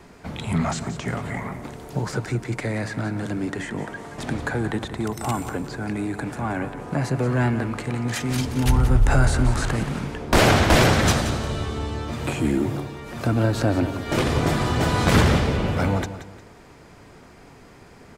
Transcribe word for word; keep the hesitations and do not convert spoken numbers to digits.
You must be joking. Author P P K S nine millimeter short. It's been coded to your palm print so only you can fire it. Less of a random killing machine, more of a personal statement. Q. double oh seven. I want...